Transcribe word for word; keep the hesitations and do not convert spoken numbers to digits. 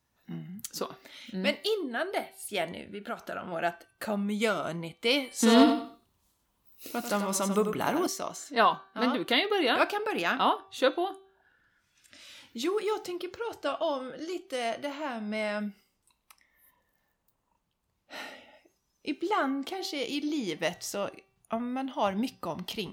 Mm. Så. Mm. Men innan dess, Jenny, vi pratar om vårat community, så mm. pratar om vad som bubblar, bubblar hos oss. Ja, men ja. Du kan ju börja. Jag kan börja. Ja, kör på. Jo, jag tänker prata om lite det här med... Ibland kanske i livet så om man har mycket omkring